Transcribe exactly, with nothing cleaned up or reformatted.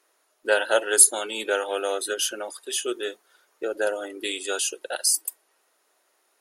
در هر رسانه‌ای در حال حاضر شناخته شده یا در آینده ایجاد شده است